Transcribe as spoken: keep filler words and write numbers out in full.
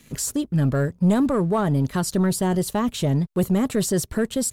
Sleep Number, number one in customer satisfaction with mattresses purchased